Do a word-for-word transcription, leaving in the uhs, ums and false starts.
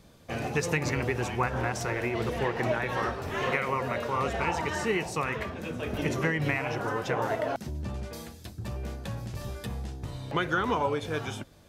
This thing's gonna be this wet mess I gotta eat with a fork and knife or get all over my clothes. But as you can see, it's like, it's very manageable, which I like. My grandma always had just